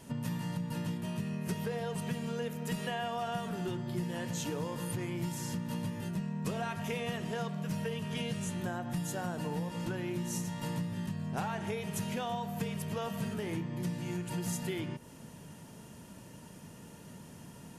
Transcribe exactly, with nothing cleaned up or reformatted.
The veil's been lifted, now I'm looking at your face, but I can't help to think it's not the time or place. I'd hate to call fate's bluff and make a huge mistake.